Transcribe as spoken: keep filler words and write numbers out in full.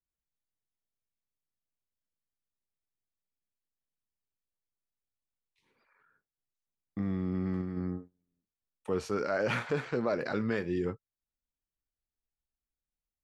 Mm, pues, eh, vale, al medio.